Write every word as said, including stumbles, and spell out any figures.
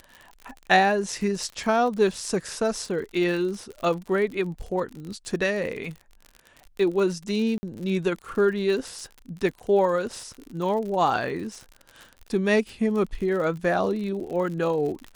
as his childish successor is of great importance today. It was deemed neither courteous, decorous, nor wise to make him appear of value or note